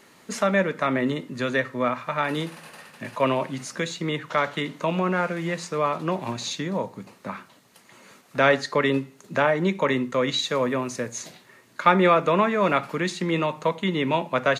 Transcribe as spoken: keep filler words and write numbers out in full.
治めるためにジョゼフは母に、この慈しみ深き友なるイエスはの詩を送った。第一コリン第二コリント一章四節、神はどのような苦しみの時にも私